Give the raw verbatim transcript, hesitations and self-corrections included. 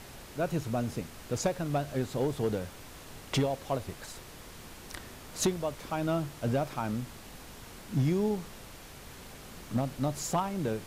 That is one thing. The second one is also the geopolitics. Think about China at that time. You not not sign the